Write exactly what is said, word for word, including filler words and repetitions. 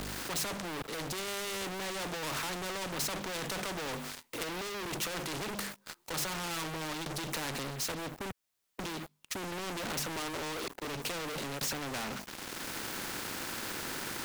wasapu eje na yabo hanyalo wasapu etatobo elu cholte hik wasaha mo yijikake sabu pundi chunudi asaman o ikurekewe ener Senegal